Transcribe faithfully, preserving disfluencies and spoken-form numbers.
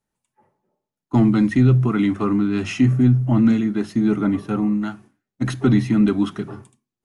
Convencido por el informe de Sheffield, O'Neill decide organizar una expedición de búsqueda.